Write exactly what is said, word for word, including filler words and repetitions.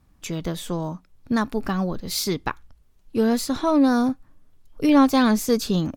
觉得说那不干我的事吧。有的时候呢，遇到这样的事情，